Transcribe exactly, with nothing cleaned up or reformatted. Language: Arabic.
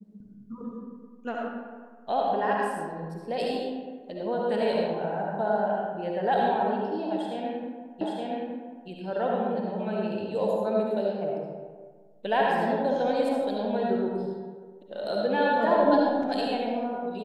لا. اه بالعكس، ده انت تلاقي اللي هو التلاؤم بقى، عارفه، بيتلائموا عليكي عشان يتهربوا من ان هم ي- يقفوا جنبك في اي حاجه. بالعكس، ده ممكن كمان يسعوا في ان هم يضروكي. آه، بنا- بنعرف بقى ان هم ايه يعني، هم